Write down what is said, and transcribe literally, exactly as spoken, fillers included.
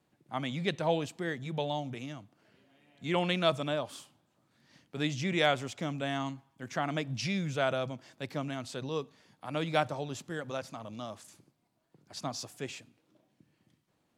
I mean, you get the Holy Spirit, you belong to Him. You don't need nothing else. But these Judaizers come down. They're trying to make Jews out of them. They come down and say, look, I know you got the Holy Spirit, but that's not enough. That's not sufficient.